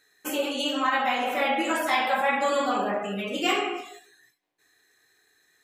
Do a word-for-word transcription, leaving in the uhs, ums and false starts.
इसके लिए ये हमारा बेली फैट भी और साइड का फैट दोनों कम करती है, ठीक है।